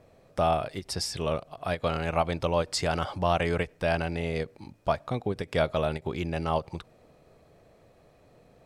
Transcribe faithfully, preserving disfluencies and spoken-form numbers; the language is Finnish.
itse silloin aikoinaan niin ravintoloitsijana, baariyrittäjänä, niin paikka on kuitenkin aika lailla niin kuin in and out, mutta